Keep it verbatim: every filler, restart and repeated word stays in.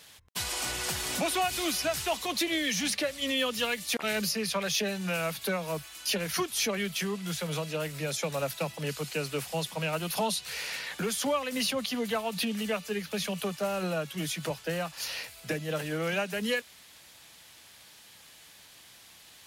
Bonsoir à tous, l'After continue jusqu'à minuit en direct sur R M C, sur la chaîne After-Foot sur YouTube. Nous sommes en direct bien sûr dans l'After, premier podcast de France, première radio de France. Le soir, l'émission qui vous garantit une liberté d'expression totale à tous les supporters. Daniel Rieu est là. Daniel,